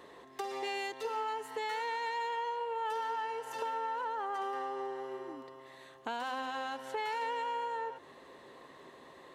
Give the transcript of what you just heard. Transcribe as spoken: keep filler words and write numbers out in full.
It was there I found a